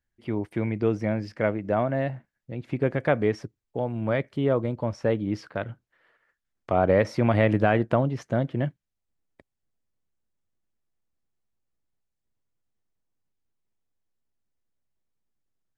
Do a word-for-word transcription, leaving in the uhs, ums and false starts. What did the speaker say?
que o filme doze anos de escravidão, né? A gente fica com a cabeça. Como é que alguém consegue isso, cara? Parece uma realidade tão distante, né?